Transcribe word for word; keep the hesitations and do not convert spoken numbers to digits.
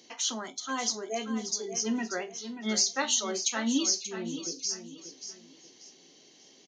excellent ties with Edmonton's immigrant and especially Chinese communities.